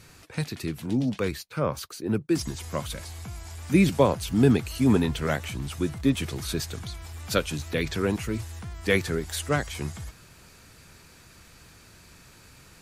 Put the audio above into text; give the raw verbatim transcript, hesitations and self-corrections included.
repetitive, rule-based tasks in a business process. These bots mimic human interactions with digital systems, such as data entry, data extraction,